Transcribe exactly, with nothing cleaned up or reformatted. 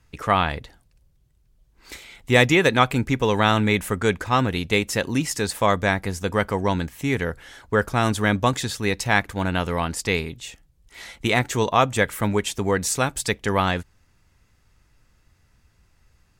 he cried. The idea that knocking people around made for good comedy dates at least as far back as the Greco-Roman theater, where clowns rambunctiously attacked one another on stage. The actual object from which the word slapstick derived